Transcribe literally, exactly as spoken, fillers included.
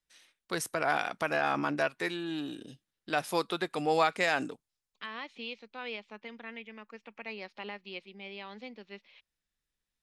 pues para, para mandarte el- las fotos de cómo va quedando. Ah, sí, eso todavía está temprano y yo me acuesto por ahí hasta las diez y media, once, entonces